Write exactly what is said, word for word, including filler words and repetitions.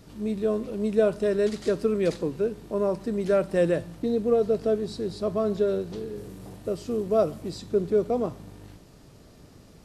milyon milyar T L'lik yatırım yapıldı. on altı milyar T L. Şimdi burada tabii Sapanca'da su var, bir sıkıntı yok ama